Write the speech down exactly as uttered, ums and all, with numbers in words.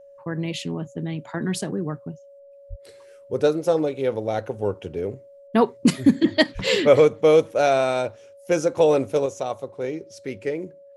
coordination with the many partners that we work with. Well, it doesn't sound like you have a lack of work to do. Nope. both both uh, physical and philosophically speaking.